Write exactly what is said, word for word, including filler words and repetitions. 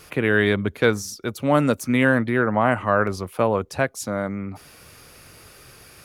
area because it's one that's near and dear to my heart as a fellow Texan.